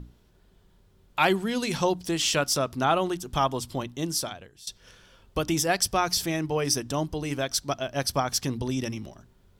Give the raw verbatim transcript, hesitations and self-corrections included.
I really hope this shuts up not only, to Pablo's point, insiders, but these Xbox fanboys that don't believe X- uh, Xbox can bleed anymore.